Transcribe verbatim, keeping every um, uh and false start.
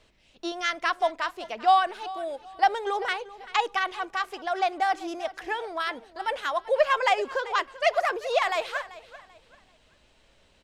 อีงานกราฟงกราฟิกอะโยนให้กูแล้วมึงรู้ไหมไอการทำกราฟิกแล้วเรนเดอร์ทีเนี่ยครึ่งวันแล้วมันหาว่ากูไปทำอะไรอยู่ครึ่งวันแล้วกูทำเหี้ยอะไรฮะ